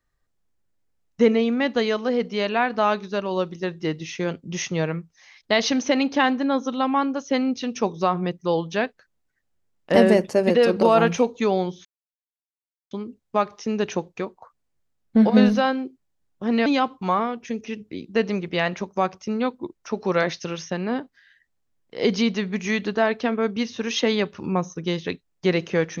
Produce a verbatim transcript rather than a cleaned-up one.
Deneyime dayalı hediyeler daha güzel olabilir diye düşüyor, düşünüyorum. Yani şimdi senin kendin hazırlaman da senin için çok zahmetli olacak. Ee, Evet, Bir evet, o de bu da ara var. çok yoğunsun. Vaktin de çok yok. Hı O hı. yüzden hani yapma. Çünkü dediğim gibi yani çok vaktin yok. Çok uğraştırır seni. Eciydi, bücüydü derken böyle bir sürü şey yapılması gere- gerekiyor